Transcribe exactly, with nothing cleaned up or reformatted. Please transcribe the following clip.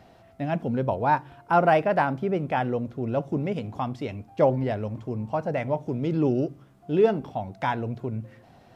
ดังนั้นผมเลยบอกว่าอะไรก็ตามที่เป็นการลงทุนแล้วคุณไม่เห็นความเสี่ยงจงอย่าลงทุนเพราะแสดงว่าคุณไม่รู้เรื่องของการลงทุน